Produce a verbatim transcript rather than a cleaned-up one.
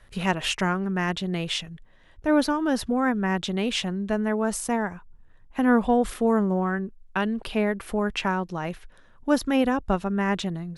He had a strong imagination. There was almost more imagination than there was Sarah, and her whole forlorn, uncared-for child life was made up of imaginings.